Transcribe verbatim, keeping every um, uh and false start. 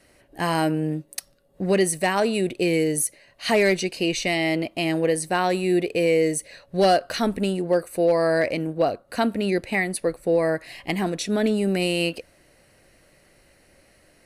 Um, what is valued is higher education, and what is valued is what company you work for and what company your parents work for and how much money you make.